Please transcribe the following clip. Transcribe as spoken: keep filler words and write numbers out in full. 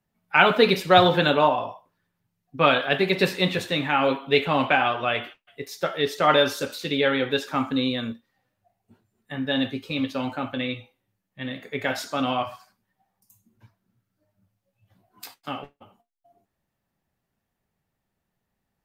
I don't think it's relevant at all, but I think it's just interesting how they come about. Like it, st it started as a subsidiary of this company, and and then it became its own company, and it, it got spun off. Oh.